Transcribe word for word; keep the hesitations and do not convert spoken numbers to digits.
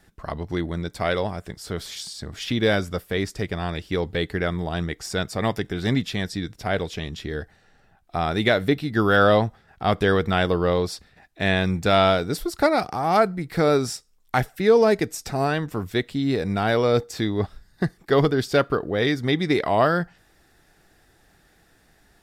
probably win the title. I think so. So Shida as the face taking on a heel Baker down the line makes sense. So I don't think there's any chance you do the title change here. Uh, you got Vicky Guerrero out there with Nyla Rose. And uh, this was kind of odd because I feel like it's time for Vicky and Nyla to go their separate ways. Maybe they are.